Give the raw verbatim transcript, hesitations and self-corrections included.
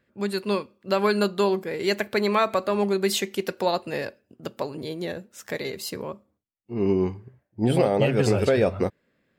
будет, ну, довольно долгое. Я так понимаю, потом могут быть еще какие-то платные дополнения, скорее всего. Mm, не знаю, ну, наверное, вероятно.